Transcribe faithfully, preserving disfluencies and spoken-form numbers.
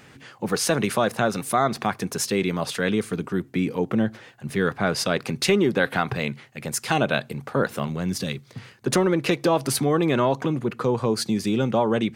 Over seventy-five thousand fans packed into Stadium Australia for the Group B opener, and Vera Pauw's side continued their campaign against Canada in Perth on Wednesday. The tournament kicked off this morning in Auckland with co-host New Zealand already